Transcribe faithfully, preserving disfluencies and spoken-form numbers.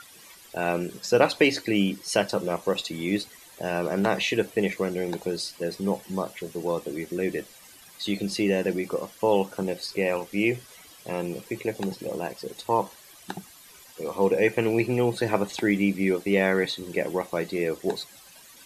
Um, so that's basically set up now for us to use, um, and that should have finished rendering because there's not much of the world that we've loaded. So you can see there that we've got a full kind of scale view, and if we click on this little X at the top, we'll hold it open, and we can also have a three D view of the area so we can get a rough idea of what's